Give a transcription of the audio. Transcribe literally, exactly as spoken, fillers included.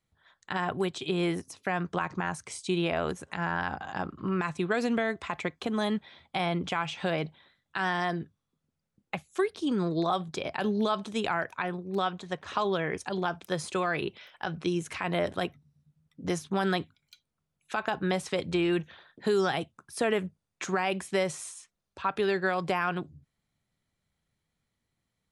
uh, which is from Black Mask Studios, uh, uh, Matthew Rosenberg, Patrick Kinlan, and Josh Hood. Um, I freaking loved it. I loved the art. I loved the colors. I loved the story of these kind of like this one like fuck up misfit dude who like sort of drags this popular girl down